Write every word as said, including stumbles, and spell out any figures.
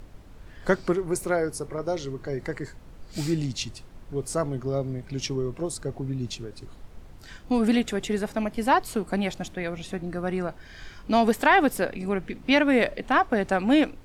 Как выстраиваются продажи ВК и как их увеличить? Вот самый главный ключевой вопрос, как увеличивать их. Ну, увеличивать через автоматизацию, конечно, что я уже сегодня говорила. Но выстраиваться, я говорю, первые этапы, это мы